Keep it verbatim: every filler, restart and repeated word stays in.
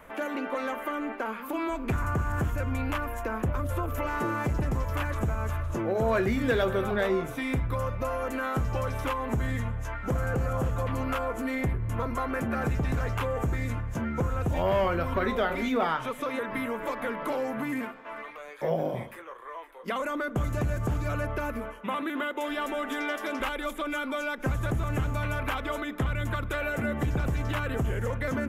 Darling con la Fanta, fumo gas en mi nafta. I'm so fly, tengo flashbacks. Oh, lindo el autotune ahí. Psicodona por zombie. Vuelo como un ovni. Mamba mentality like Kobe. Oh, los coritos arriba. Yo soy el virus, fuck el Kobe. Oh. Y ahora me voy del estudio al estadio. Mami, me voy a morir legendario. Sonando en la calle, sonando en la radio. Mi cara en carteles repita así diario. Quiero que me